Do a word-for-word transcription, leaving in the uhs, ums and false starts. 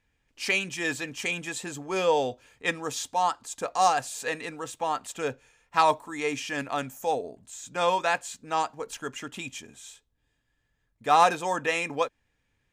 changes and changes his will in response to us and in response to how creation unfolds. No, that's not what Scripture teaches. God has ordained what